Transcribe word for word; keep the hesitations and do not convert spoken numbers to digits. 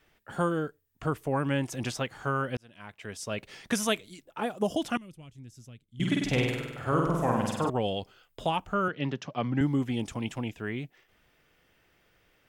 her performance and just like her as an actress, like, because it's like I the whole time I was watching this is like you could take her performance, her role, plop her into a new movie in twenty twenty-three,